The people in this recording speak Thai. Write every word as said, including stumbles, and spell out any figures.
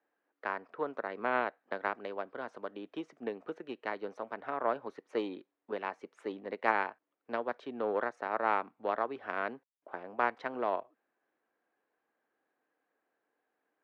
การท่วนไตรมาสนะครับในวันพฤหัสบดีที่สิบเอ็ดพฤศจิกายนสองพันห้าร้อยหกสิบสี่เวลา สิบสี่นาฬิกา ณ วัดชิโนรัสารามวรวิหารแขวงบ้านช่างหล่อ